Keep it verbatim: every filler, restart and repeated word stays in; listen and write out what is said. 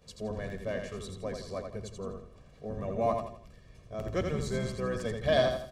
board manufacturers in places like Pittsburgh or Milwaukee. Uh, the good news is there is a path